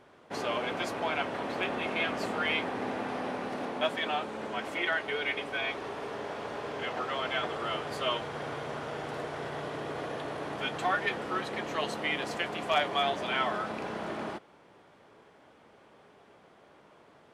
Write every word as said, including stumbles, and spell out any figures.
So at this point I'm completely hands-free. Nothing on, my feet aren't doing anything. And we're going down the road. So the target cruise control speed is fifty-five miles an hour.